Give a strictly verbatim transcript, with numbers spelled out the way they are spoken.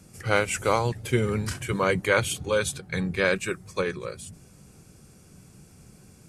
Pascal tune to my guest list and gadget playlist.